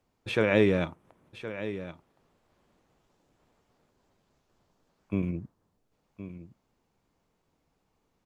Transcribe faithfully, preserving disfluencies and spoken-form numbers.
شرعية يعني. شرعية يعني. امم. امم.